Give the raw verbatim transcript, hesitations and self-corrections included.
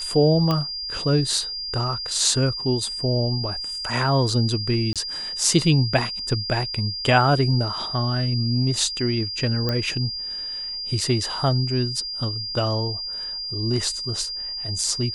form close dark circles formed by thousands of bees sitting back to back and guarding the high mystery of generation. He sees hundreds of dull, listless and sleep